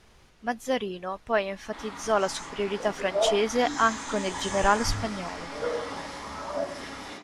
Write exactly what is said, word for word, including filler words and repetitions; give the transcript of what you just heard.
Mazzarino poi enfatizzò la superiorità francese anche con il generale spagnolo.